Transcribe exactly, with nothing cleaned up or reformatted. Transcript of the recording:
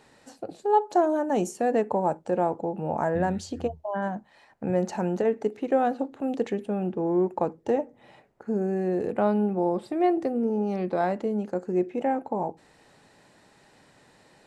수 수납장 하나 있어야 될 것 같더라고. 뭐 알람 음. 시계나 아니면 잠잘 때 필요한 소품들을 좀 놓을 것들 그런 뭐 수면 등을 놔야 되니까 그게 필요할 것 같